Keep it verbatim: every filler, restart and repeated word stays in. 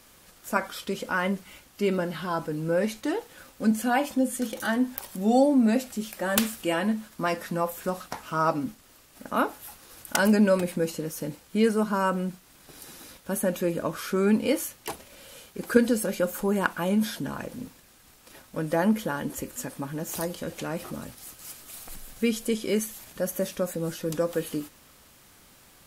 zack, Stich ein, den man haben möchte und zeichnet sich an, wo möchte ich ganz gerne mein Knopfloch haben. Ja? Angenommen, ich möchte das denn hier so haben, was natürlich auch schön ist. Ihr könnt es euch auch vorher einschneiden und dann einen kleinen Zickzack machen. Das zeige ich euch gleich mal. Wichtig ist, dass der Stoff immer schön doppelt liegt.